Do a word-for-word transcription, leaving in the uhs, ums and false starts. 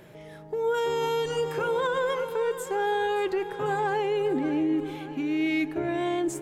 When comforts are declining, He grants